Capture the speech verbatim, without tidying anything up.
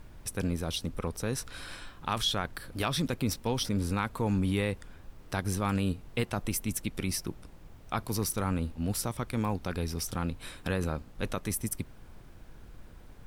esternizačný proces. Avšak ďalším takým spoločným znakom je tzv. Etatistický prístup. Ako zo strany Mustafa Kemalu, tak aj zo strany Reza. Etatistický